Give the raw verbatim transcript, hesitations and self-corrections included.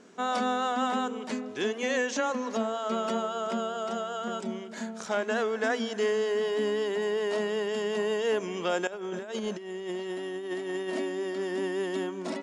Дүние жалған Халәуләйлем, Халәуләйлем